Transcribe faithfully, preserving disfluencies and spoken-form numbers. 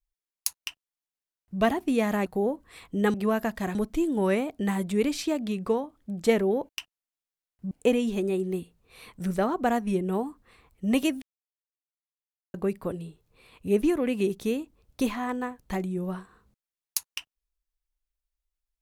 Mbarathi ya rangi na mgi wa gakara muting'oe na njuĩrĩ cia ngingo njerũ ĩrĩ ihenya-inĩ. Thutha wa mbarathi ĩno nĩ gĩthiũrũrĩ ikoni. Gĩthiũrũrĩ gĩkĩ kĩhana ta riũa.